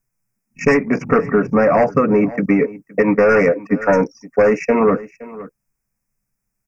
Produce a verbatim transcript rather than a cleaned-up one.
Shape descriptors may also need to be invariant to translation